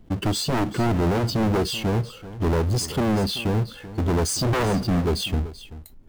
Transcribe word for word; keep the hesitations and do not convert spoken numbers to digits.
est aussi autour de l'intimidation, de la discrimination et de la cyber-intimidation.